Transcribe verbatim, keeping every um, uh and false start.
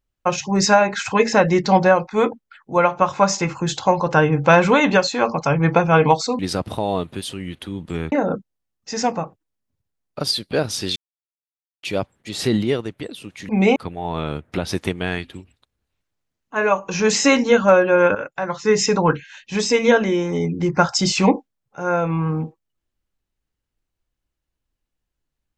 Enfin, je trouvais ça, je trouvais que ça détendait un peu. Ou alors parfois c'était frustrant quand t'arrivais pas à jouer, bien sûr, quand t'arrivais pas à faire les morceaux. Tu les apprends un peu sur YouTube. euh. Et, euh, c'est sympa. Ah, super, c'est, tu as, tu sais lire des pièces ou tu, Mais comment, euh, placer tes mains et tout? alors, je sais lire euh, le. Alors c'est c'est drôle. Je sais lire les les partitions. Euh,